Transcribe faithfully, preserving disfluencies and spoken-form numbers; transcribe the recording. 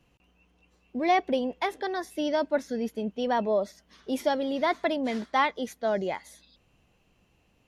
Blueprint es conocido por su distintiva voz y su habilidad para inventar historias.